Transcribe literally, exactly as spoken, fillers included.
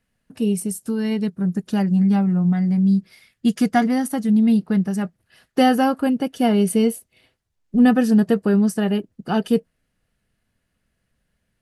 que dices tú de, de pronto que alguien le habló mal de mí y que tal vez hasta yo ni me di cuenta. O sea, ¿te has dado cuenta que a veces una persona te puede mostrar eh, a que